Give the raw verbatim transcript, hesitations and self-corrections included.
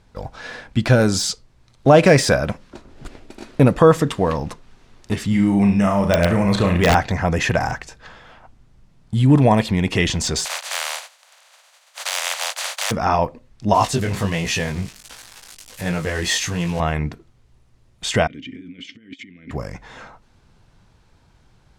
Because, like I said, in a perfect world, if you know that everyone was going to be acting how they should act, you would want a communication system out lots of information in a very streamlined strategy, in a very streamlined way.